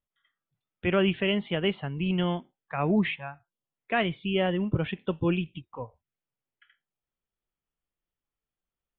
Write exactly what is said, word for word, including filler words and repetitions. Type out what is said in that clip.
Pero a diferencia de Sandino, Cabuya carecía de un proyecto político.